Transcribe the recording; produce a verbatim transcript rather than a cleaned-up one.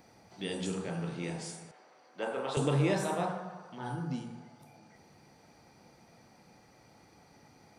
dianjurkan berhias. Dan termasuk berhias apa? Mandi.